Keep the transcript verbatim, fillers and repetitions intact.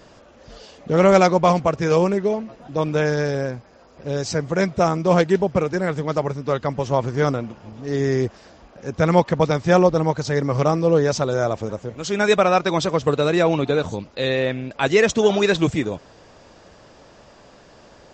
Yo creo que la Copa es un partido único, donde eh, se enfrentan dos equipos, pero tienen el cincuenta por ciento del campo sus aficiones. Y eh, tenemos que potenciarlo, tenemos que seguir mejorándolo, y esa es la idea de la Federación. No soy nadie para darte consejos, pero te daría uno y te dejo. Eh, ayer estuvo muy deslucido.